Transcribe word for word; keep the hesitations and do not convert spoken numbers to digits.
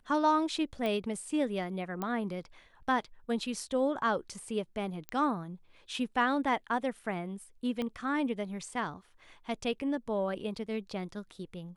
How long she played Miss Celia never minded, but when she stole out to see if Ben had gone, she found that other friends, even kinder than herself, had taken the boy into their gentle keeping.